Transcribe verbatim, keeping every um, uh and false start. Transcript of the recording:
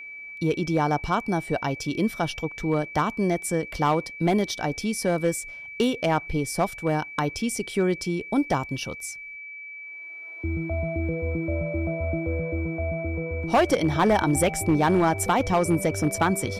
Ihr idealer Partner für I T-Infrastruktur, Datennetze, Cloud, Managed I T-Service, E R P-Software, I T-Security und Datenschutz. Heute in Halle am sechsten Januar zweitausendsechsundzwanzig.